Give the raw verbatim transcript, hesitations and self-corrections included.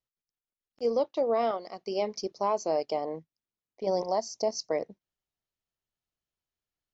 He looked around at the empty plaza again, feeling less desperate.